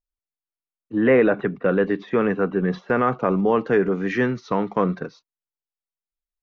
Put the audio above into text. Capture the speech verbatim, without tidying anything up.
Illejla tibda l-edizzjoni ta' din is-sena tal-Malta Eurovision Song Contest.